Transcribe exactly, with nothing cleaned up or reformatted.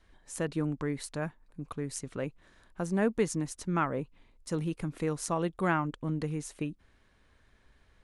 said young Brewster conclusively, has no business to marry till he can feel solid ground under his feet.